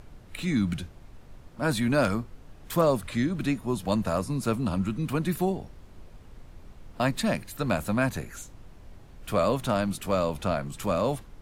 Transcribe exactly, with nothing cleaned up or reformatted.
Cubed. As you know, twelve cubed equals one thousand seven hundred twenty-four. I checked the mathematics. twelve times twelve times twelve